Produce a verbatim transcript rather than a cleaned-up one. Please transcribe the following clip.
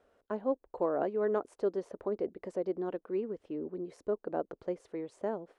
I hope, Cora, you are not still disappointed because I did not agree with you when you spoke about the place for yourself.